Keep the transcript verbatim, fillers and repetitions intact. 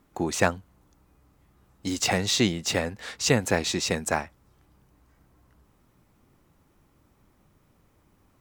故乡。以前是以前，现在是现在。